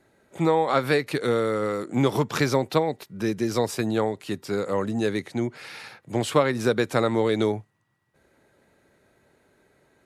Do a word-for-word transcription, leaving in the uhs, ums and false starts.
Maintenant, avec euh, une représentante des, des enseignants qui est euh, en ligne avec nous. Bonsoir Elisabeth Alain Moreno.